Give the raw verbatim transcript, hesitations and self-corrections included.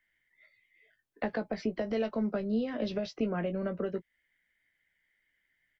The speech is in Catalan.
La capacitat de la companyia es va estimar en una producció